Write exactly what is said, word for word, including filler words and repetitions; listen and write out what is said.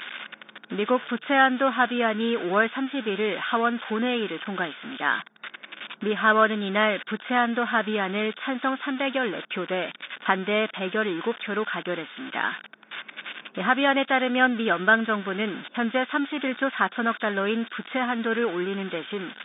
미국 부채한도 합의안이 오월 삼십일일 하원 본회의를 통과했습니다. 미 하원은 이날 부채한도 합의안을 찬성 삼백십사 표 대 반대 백십칠 표로 가결했습니다. 합의안에 따르면 미 연방정부는 현재 삼십일조 사천억 달러인 부채 한도를 올리는 대신